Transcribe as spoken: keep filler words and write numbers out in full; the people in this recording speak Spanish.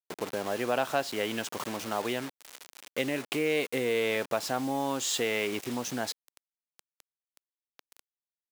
Puerto de Madrid-Barajas, y ahí nos cogimos un avión en el que eh, pasamos, eh, hicimos unas